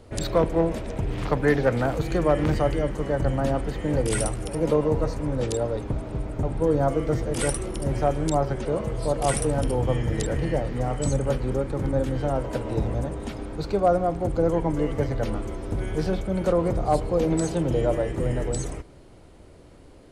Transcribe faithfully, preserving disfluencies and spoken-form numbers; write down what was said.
इसको आपको कंप्लीट करना है। उसके बाद में साथ ही आपको क्या करना है, यहाँ पे स्पिन लगेगा, ठीक है, दो दो का स्पिन लगेगा भाई। आपको यहाँ पे दस एक, एक साथ भी मार सकते हो और आपको यहाँ दो का भी मिलेगा, ठीक है। यहाँ पे मेरे पास जीरो है क्योंकि मेरे मिशन आज कर दिए मैंने। उसके बाद में आपको कलर को कंप्लीट कैसे करना, जैसे स्पिन करोगे तो आपको इनमें से मिलेगा भाई कोई ना कोई,